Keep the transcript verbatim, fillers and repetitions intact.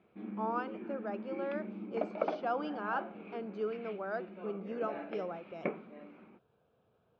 on the regular is showing up and doing the work when you don't feel like it.